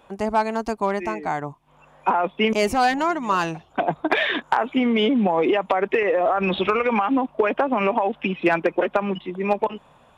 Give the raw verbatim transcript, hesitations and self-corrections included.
Antes para que no te cobre sí. tan caro. Así Eso mismo. Es normal. Así mismo. Y aparte, a nosotros lo que más nos cuesta son los auspiciantes. Cuesta muchísimo con